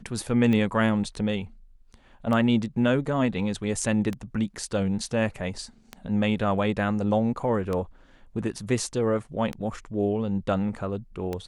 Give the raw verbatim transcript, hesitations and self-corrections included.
It was familiar ground to me, and I needed no guiding as we ascended the bleak stone staircase and made our way down the long corridor with its vista of whitewashed wall and dun-coloured doors.